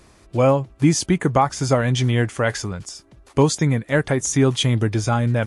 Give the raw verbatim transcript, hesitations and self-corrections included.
Well, these speaker boxes are engineered for excellence, boasting an airtight sealed chamber design that